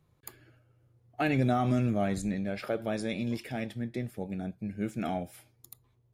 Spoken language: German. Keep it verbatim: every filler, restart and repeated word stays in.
Einige Namen weisen in der Schreibweise Ähnlichkeit mit den vorgenannten Höfen auf.